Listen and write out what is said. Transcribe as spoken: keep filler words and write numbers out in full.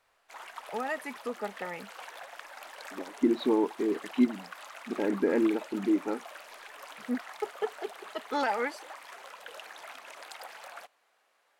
وأنا تيك توكر كمان. ده احكي لي شو إيه أكيد بتاع البقال اللي تحت البيت ها؟ لأ مش